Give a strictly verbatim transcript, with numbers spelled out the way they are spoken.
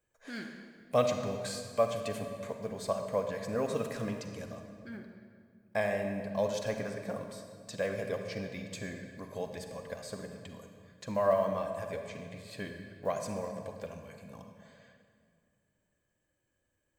Mm. Bunch of books, bunch of different pro- little side projects, and they're all sort of coming together. Mm. And I'll just take it as it comes. Today we had the opportunity to record this podcast, so we're going to do it. Tomorrow I might have the opportunity to write some more of the book that I'm working on.